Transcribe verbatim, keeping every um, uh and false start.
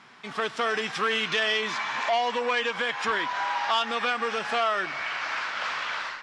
For thirty-three days, all the way to victory on November the third.